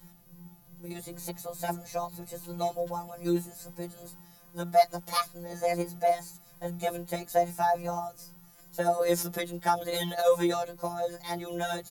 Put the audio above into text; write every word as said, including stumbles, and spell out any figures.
We're using six or seven shots, which is the normal one one uses for pigeons. The, the pattern is at its best, and give and takes eighty-five yards. So if the pigeon comes in over your decoys and you know it,